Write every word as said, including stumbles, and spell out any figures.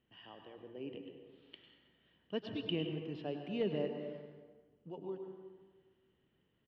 how they're related. Let's begin with this idea that what we're